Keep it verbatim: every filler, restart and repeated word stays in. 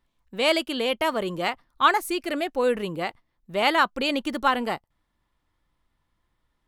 வேலைக்கு லேட்டா வரீங்க, ஆனா சீக்கிரமே போயிடுறீங்க, வேல அப்படியே நிக்குது பாருங்க.